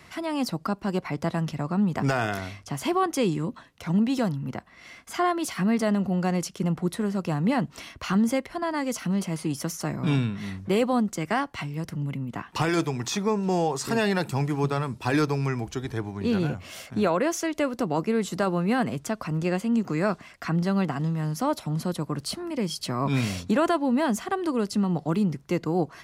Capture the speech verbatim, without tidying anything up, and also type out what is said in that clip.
사냥에 적합하게 발달한 개라고 합니다. 네. 자, 세 번째 이유, 경비견입니다. 사람이 잠을 자는 공간을 지키는 보초를 서게 하면 밤새 편안하게 잠을 잘 수 있었어요. 음, 음. 네 번째가 반려동물입니다. 반려동물. 지금 뭐 사냥이나 네. 경비보다는 반려동물 목적이 대부분이잖아요. 예. 네. 이 어렸을 때부터 먹이를 주다 보면 애착 관계가 생기고요. 감정을 나누면서 정서적으로 친밀해지죠. 음. 이러다 보면 사람도 그렇지만 뭐 어린 늑대도